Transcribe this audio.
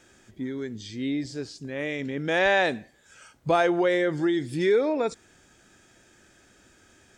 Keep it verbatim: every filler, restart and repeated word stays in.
You in Jesus' name, amen. By way of review, let's